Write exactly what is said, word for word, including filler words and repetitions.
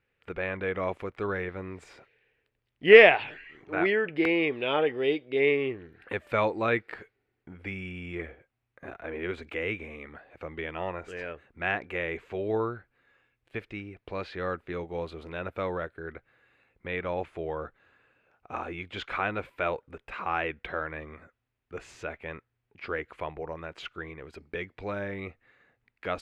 the Band-Aid off with the Ravens. Yeah, that, weird game, not a great game. It felt like the, I mean, it was a Gay game, if I'm being honest. Yeah. Matt Gay, four fifty-plus yard field goals. It was an N F L record, made all four. Uh, you just kind of felt the tide turning the second Drake fumbled on that screen. It was a big play. Gus